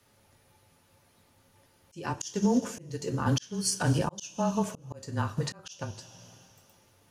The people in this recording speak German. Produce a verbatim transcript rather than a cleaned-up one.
Die Abstimmung findet im Anschluss an die Aussprache von heute Nachmittag statt.